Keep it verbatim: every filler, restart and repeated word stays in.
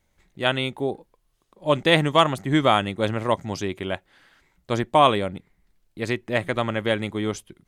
ja niin kuin on tehnyt varmasti hyvää niin kuin esimerkiksi rockmusiikille tosi paljon. Ja sitten ehkä tommonen vielä niin kuin just